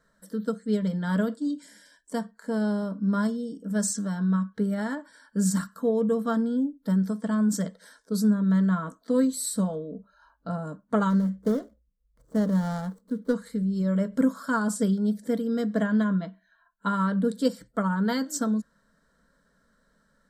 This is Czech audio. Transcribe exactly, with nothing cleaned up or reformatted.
v tuto chvíli narodí, tak mají ve své mapě zakódovaný tento tranzit. To znamená, to jsou planety, které v tuto chvíli procházejí některými branami. A do těch planet samozřejmě